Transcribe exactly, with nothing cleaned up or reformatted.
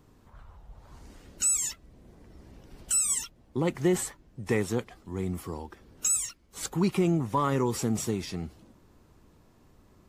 Like this desert rain frog. Squeaking viral sensation.